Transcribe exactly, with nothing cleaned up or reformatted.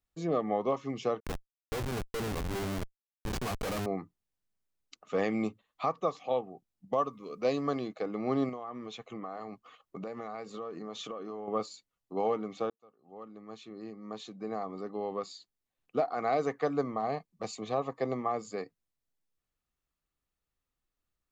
لازم يبقى الموضوع فيه مشاركة، لازم نحترم رأيهم، نسمع كلامهم. فاهمني؟ حتى اصحابه برضو دايما يكلموني انه عامل مشاكل معاهم، ودايما عايز رأي يمشي رأيه هو بس، يبقى هو اللي مسيطر، يبقى هو اللي ماشي ايه، ماشي الدنيا على مزاجه هو بس. لا، انا عايز اتكلم معاه بس مش عارف اتكلم معاه ازاي.